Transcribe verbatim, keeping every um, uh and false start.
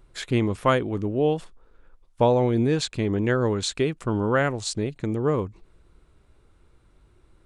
came a fight with a wolf. Following this came a narrow escape from a rattlesnake in the road.